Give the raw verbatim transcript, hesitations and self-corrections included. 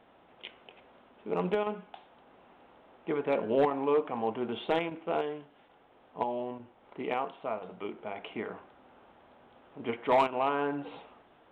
See what I'm doing? Give it that worn look. I'm going to do the same thing on the outside of the boot back here. I'm just drawing lines